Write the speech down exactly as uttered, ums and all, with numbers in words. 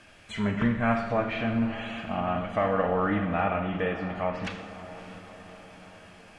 It's from my Dreamcast collection. Um, if I were to order even that on eBay, it's going to cost me